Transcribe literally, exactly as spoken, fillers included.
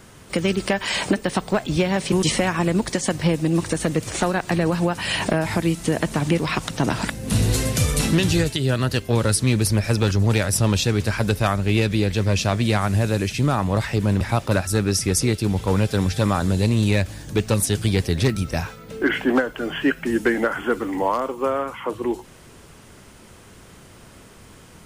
كذلك نتفق وإياها في الدفاع على مكتسب هام من مكتسبات الثورة ألا وهو حرية التعبير وحق التظاهر. من جهته الناطق الرسمي باسم الحزب الجمهوري عصام الشابي تحدث عن غياب الجبهة الشعبية عن هذا الاجتماع مرحبا بحق الأحزاب السياسية ومكونات المجتمع المدني بالتنسيقية الجديدة. اجتماع تنسيقي بين أحزاب المعارضة حضروه